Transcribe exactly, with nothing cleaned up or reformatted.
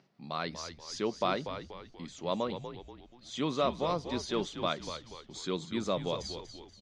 mas seu pai e sua mãe. Se os avós de seus pais, os seus bisavós,